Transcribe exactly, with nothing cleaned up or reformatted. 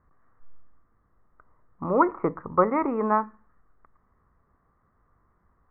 мультик балерина